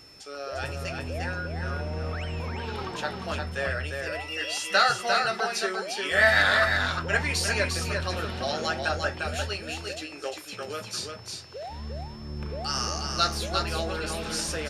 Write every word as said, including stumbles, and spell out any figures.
Uh, anything in here? No. Checkpoint Check there. Anything there. in here? Star coin number two. two. Yeah! Whenever you see Whenever a different colored ball like that, like that, usually means you can go through it. Uh, that's really all there is to say